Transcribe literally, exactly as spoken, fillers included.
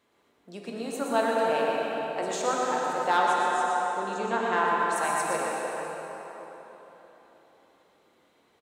You can use the letter K as a shortcut for thousands when you do not have a precise width.